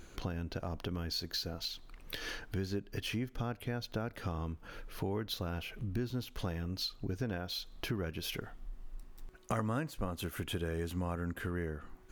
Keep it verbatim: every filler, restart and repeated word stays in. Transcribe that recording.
plan to optimize success. Visit achievepodcast.com forward slash business plans with an S to register. Our mind sponsor for today is Modern Career.